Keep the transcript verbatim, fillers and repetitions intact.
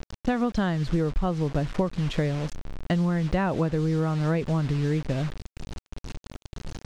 Several times we were puzzled by forking trails, and were in doubt whether we were on the right one to Eureka.